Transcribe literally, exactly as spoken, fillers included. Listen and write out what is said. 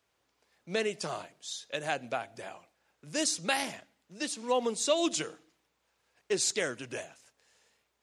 many times and hadn't backed down. This man, this Roman soldier, is scared to death.